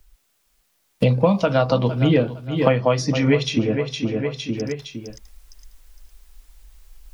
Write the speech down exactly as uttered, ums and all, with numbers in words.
Enquanto a gata dormia, Rói-Rói se divertia.